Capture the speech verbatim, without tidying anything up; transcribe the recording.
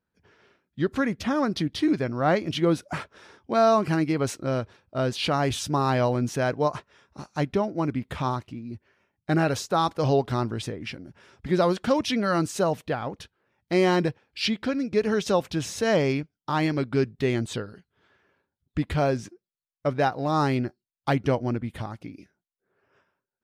you're pretty talented too then, right? And she goes, well, and kind of gave us a, a shy smile and said, well, I don't want to be cocky. And I had to stop the whole conversation because I was coaching her on self-doubt and she couldn't get herself to say, I am a good dancer because of that line, I don't want to be cocky.